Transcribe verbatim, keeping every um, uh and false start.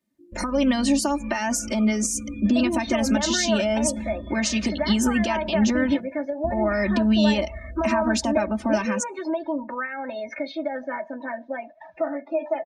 probably knows herself best and is being affected as much as she is, where she could easily get injured, or do we have her step out before that happens? Just making brownies, because she does that sometimes, like for her kids at